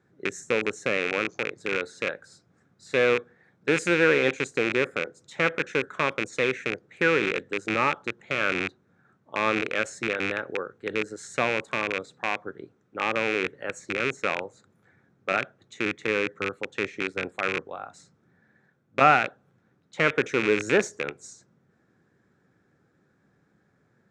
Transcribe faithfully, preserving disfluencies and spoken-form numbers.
is still the same, one point zero six. So this is a very interesting difference. Temperature compensation period does not depend on the S C N network. It is a cell-autonomous property, not only of S C N cells, but pituitary, peripheral tissues, and fibroblasts. But temperature resistance